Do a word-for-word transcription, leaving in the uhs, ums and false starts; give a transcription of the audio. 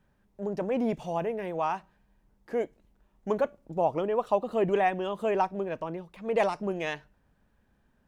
มึงจะไม่ดีพอได้ไงวะคือมึงก็บอกแล้วเนี่ยว่าเขาก็เคยดูแลมึงเขาเคยรักมึงแต่ตอนนี้เขาแค่ไม่ได้รักมึงไง